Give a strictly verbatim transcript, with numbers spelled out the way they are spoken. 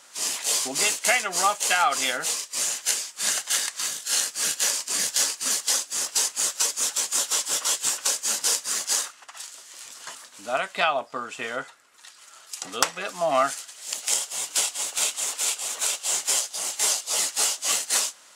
will get kind of roughed out here. Got our calipers here, a little bit more.